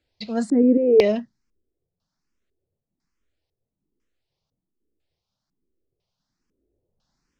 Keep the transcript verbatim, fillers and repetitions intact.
que você iria?